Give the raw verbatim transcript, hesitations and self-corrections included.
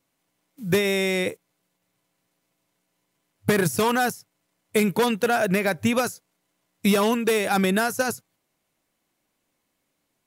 de personas en contra negativas y aún de amenazas